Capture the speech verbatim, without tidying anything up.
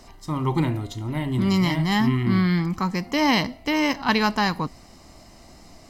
そのろくねんのうちのねにねんねにねんね、うんうん、かけてでありがたいこと